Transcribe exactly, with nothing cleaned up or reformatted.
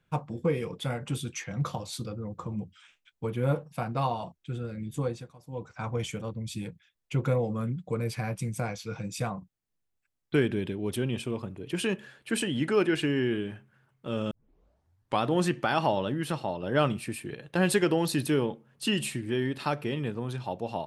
它不会有这儿就是全考试的这种科目。我觉得反倒就是你做一些 coursework， 它会学到东西，就跟我们国内参加竞赛是很像的。对对对，我觉得你说的很对，就是就是一个就是把东西摆好了，预设好了，让你去学，但是这个东西就既取决于他给你的东西好不好，